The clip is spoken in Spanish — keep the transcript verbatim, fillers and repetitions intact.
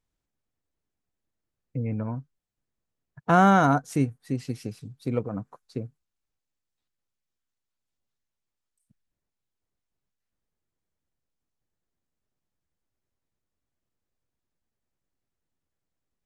Eh, no. Ah, sí, sí, sí, sí, sí, sí lo conozco, sí.